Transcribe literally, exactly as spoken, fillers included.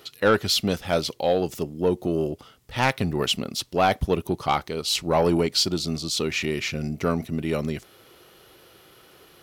Erica Smith has all of the local PAC endorsements, Black Political Caucus, Raleigh Wake Citizens Association, Durham Committee on the